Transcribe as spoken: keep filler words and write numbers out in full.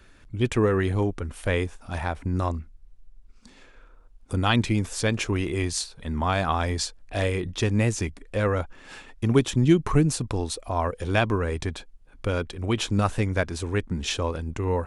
Literary hope and faith I have none. The nineteenth century is, in my eyes, a genesic era, in which new principles are elaborated, but in which nothing that is written shall endure.